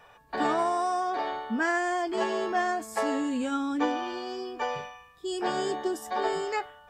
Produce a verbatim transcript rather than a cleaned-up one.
止まりますように、君と好きな